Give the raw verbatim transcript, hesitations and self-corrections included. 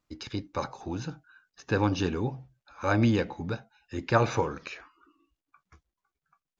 Écrite par Cruz, Steve Angello, Rami Yacoub et Carl Falk.